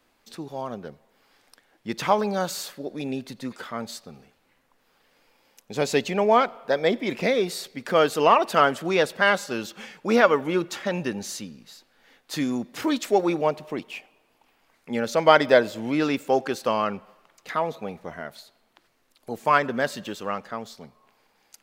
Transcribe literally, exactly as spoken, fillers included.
It's too hard on them. You're telling us what we need to do constantly. And so I said, you know what? That may be the case, because a lot of times we as pastors, we have a real tendencies to preach what we want to preach. You know, somebody that is really focused on counseling, perhaps, will find the messages around counseling.